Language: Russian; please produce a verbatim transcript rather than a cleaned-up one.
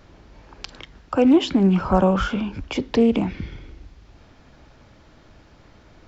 конечно нехороший четыре